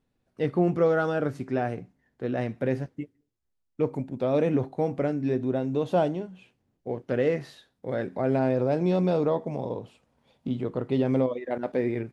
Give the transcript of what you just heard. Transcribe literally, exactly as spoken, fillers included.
Es como un programa de reciclaje. Entonces las empresas, ti- los computadores los compran, les duran dos años o tres, o, el- o la verdad el mío me ha durado como dos. Y yo creo que ya me lo irán a pedir